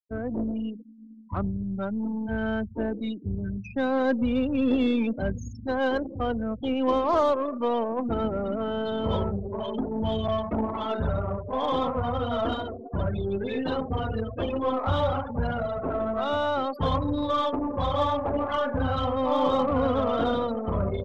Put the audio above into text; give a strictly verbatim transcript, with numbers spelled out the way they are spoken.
أسفني عم الناس بإرشادي أزكى الخلق وأرضاها. صلى الله على طه خير الخلق وأحلاها. صلى الله على طه